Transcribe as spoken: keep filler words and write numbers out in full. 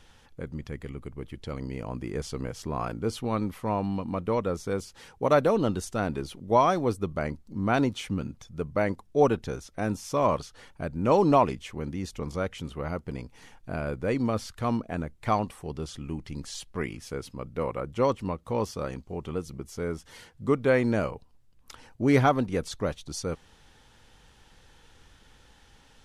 Let me take a look at what you're telling me on the S M S line. This one from Madoda says, what I don't understand is why was the bank management, the bank auditors and SARS had no knowledge when these transactions were happening. Uh, they must come and account for this looting spree, says Madoda. George Makosa in Port Elizabeth says, good day, no. We haven't yet scratched the surface.